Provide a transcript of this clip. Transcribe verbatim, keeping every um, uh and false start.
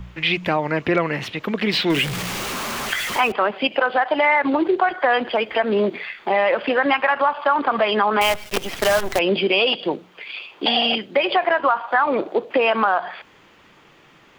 digital, né, pela Unesp. Como que ele surge? É, então, esse projeto ele é muito importante aí para mim. É, eu fiz a minha graduação também na Unesp de Franca, em Direito, e desde a graduação o tema